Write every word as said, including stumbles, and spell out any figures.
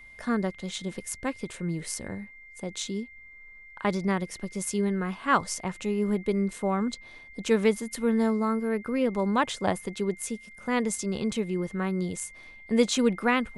"Conduct I should have expected from you, sir," said she. "I did not expect to see you in my house after you had been informed that your visits were no longer agreeable, much less that you would seek a clandestine interview with my niece, and that she would grant